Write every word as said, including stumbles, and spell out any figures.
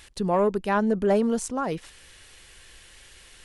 Tomorrow began the blameless life.